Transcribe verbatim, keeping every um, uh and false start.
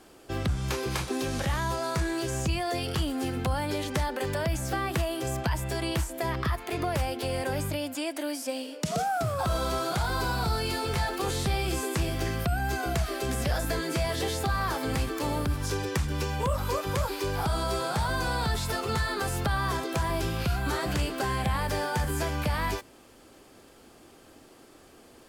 Не брал он ни силой и ни бой, лишь добротой своей спас туриста от прибоя, герой среди друзей. О, юнга пушистик, к звездам держишь славный путь. О, чтоб мама с папой могли порадоваться как.